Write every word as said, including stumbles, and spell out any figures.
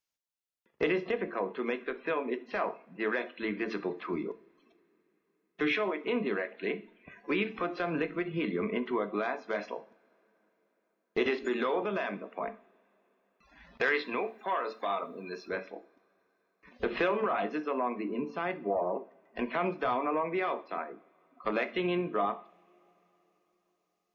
It is difficult to make the film itself directly visible to you. To show it indirectly, we've put some liquid helium into a glass vessel. It is below the lambda point. There is no porous bottom in this vessel. The film rises along the inside wall and comes down along the outside, collecting in drops